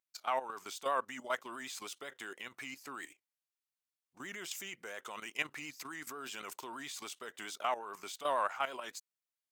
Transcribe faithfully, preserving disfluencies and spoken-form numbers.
Hour of the Star B. Y. Clarice Lispector M P three. Readers' feedback on the M P three version of Clarice Lispector's Hour of the Star highlights